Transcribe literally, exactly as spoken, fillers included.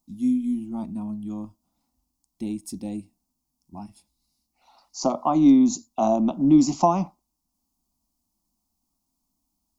you use right now in your day-to-day life? So I use um, Newsify.